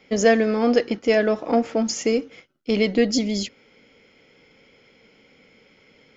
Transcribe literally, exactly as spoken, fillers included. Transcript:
Les lignes allemandes étaient alors enfoncées et les deux divisions